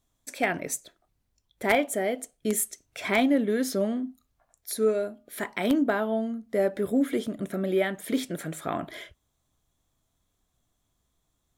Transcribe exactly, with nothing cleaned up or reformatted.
Kern ist: Teilzeit ist keine Lösung zur Vereinbarung der beruflichen und familiären Pflichten von Frauen.